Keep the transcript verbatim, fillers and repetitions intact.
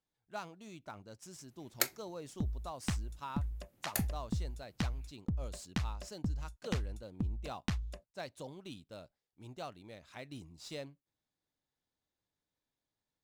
让绿党的支持度从个位数不到 百分之十 涨到现在将近 百分之二十， 甚至他个人的民调在总理的民调里面还领先